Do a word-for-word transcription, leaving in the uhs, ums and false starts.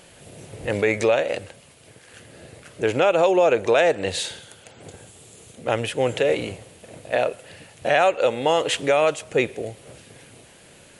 and be glad. There's not a whole lot of gladness, I'm just going to tell you, out, out amongst God's people.